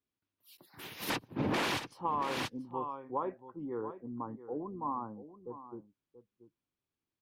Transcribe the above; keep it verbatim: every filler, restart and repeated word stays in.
time it was quite clear in my own mind that the